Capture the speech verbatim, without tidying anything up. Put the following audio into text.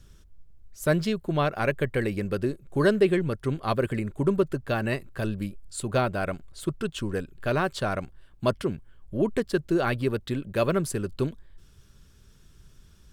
சஞ்சீவ் குமார் அறக்கட்டளை என்பது குழந்தைகள் மற்றும் அவர்களின் குடும்பத்துக்கான கல்வி, சுகாதாரம், சுற்றுச்சூழல், கலாச்சாரம் மற்றும் ஊட்டச்சத்து ஆகியவற்றில் கவனம் செலுத்தும்